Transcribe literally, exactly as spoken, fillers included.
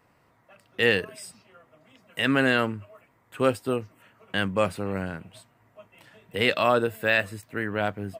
is Eminem, Twista, and Busta Rhymes. They are the fastest three rappers